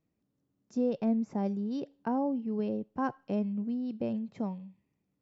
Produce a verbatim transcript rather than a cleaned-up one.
J M Sali Au Yue Pak and Wee Beng Chong